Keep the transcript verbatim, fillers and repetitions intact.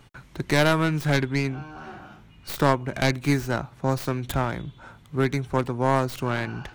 The caravans had been stopped at Giza for some time, waiting for the wars to end.